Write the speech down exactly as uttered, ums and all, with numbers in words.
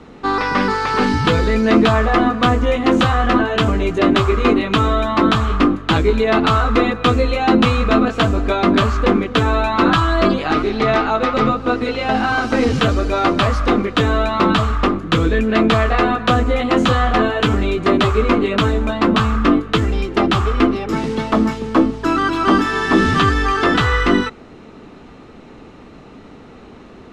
ढोल नगाड़ा बाजे है सारा रोणी जनगरी रे माँ, अगलिया आवे पगलिया भी बाबा सबका कष्ट मिटाई, अगलिया आवे बाबा पगलिया आवे सबका कष्ट मिटाई। ढोल नगाड़ा बाजे है सारा रोणी जनगरी रे माई माई माई रोणी जनगरी रे माई